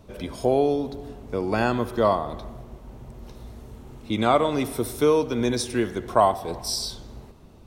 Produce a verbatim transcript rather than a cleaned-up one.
Behold the Lamb of God. He not only fulfilled the ministry of the prophets,